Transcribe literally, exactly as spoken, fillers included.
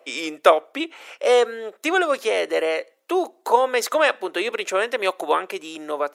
intoppi. E, ti volevo chiedere, tu come, siccome appunto io principalmente mi occupo anche di innovazione,